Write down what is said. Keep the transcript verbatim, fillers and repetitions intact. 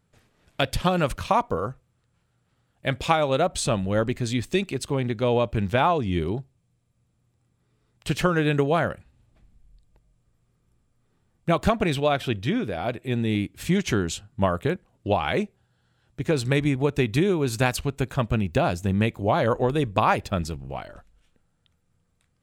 a ton of copper and pile it up somewhere because you think it's going to go up in value to turn it into wiring. Now, companies will actually do that in the futures market. Why? Because maybe what they do is that's what the company does. They make wire or they buy tons of wire.